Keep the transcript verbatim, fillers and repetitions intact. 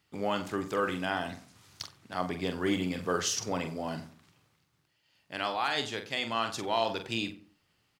one through thirty-nine. I'll begin reading in verse twenty-one. And Elijah came unto all the people